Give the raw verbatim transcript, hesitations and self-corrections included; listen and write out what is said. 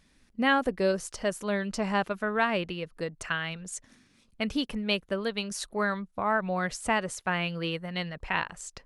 Now the ghost has learned to have a variety of good times, and he can make the living squirm far more satisfyingly than in the past.